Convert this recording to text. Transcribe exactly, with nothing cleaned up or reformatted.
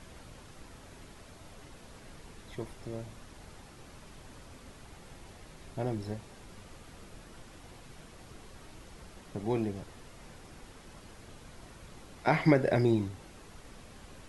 شفت بقى انا ازاي؟ طب قول لي بقى. احمد امين